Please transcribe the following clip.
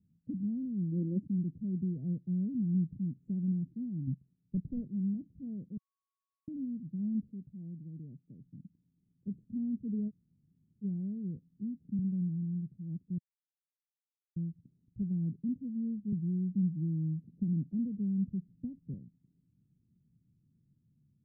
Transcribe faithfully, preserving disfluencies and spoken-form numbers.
Good morning. You're listening to K B O O ninety point seven F M, the Portland Metro area volunteer-powered radio station. It's time for the hour where each Monday morning the collective provide interviews, reviews, and views from an underground perspective.